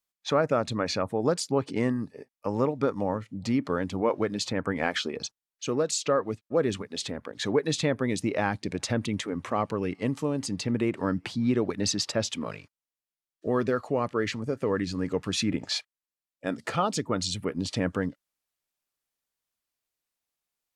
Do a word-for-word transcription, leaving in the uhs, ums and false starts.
So I thought to myself, well, let's look in a little bit more deeper into what witness tampering actually is. So let's start with what is witness tampering. So witness tampering is the act of attempting to improperly influence, intimidate, or impede a witness's testimony or their cooperation with authorities in legal proceedings. And the consequences of witness tampering